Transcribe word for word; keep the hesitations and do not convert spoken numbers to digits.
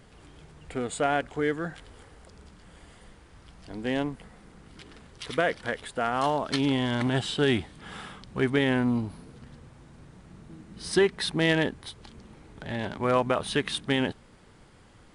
to a side quiver, and then to backpack style. And let's see, we've been six minutes and well about six minutes